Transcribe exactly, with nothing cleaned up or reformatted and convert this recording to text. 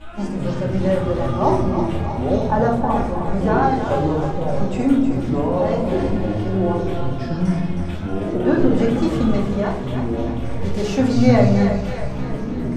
Vous avez l'air de la norme, à la fois son visage, coutume, ces deux objectifs immédiats étaient chevillés à une